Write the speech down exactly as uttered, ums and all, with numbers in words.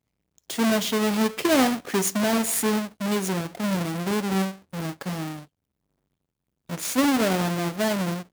Tunasherehekea Krismasi mwezi wa kumi na mbili mwakani. Mfungo wa Ramadhani